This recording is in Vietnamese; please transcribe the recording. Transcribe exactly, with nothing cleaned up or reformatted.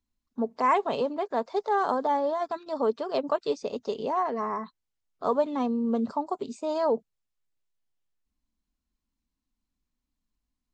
Một cái mà em rất là thích á, ở đây á, giống như hồi trước em có chia sẻ chị á, là ở bên này mình không có bị sale.